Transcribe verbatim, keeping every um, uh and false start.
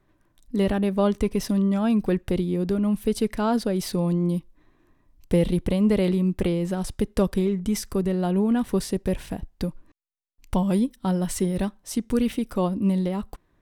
Le rare volte che sognò in quel periodo non fece caso ai sogni. Per riprendere l'impresa aspettò che il disco della luna fosse perfetto. Poi, alla sera, si purificò nelle acque